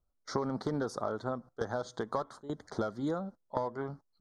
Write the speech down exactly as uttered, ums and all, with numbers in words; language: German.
Schon im Kindesalter beherrschte Gottfried Klavier, Orgel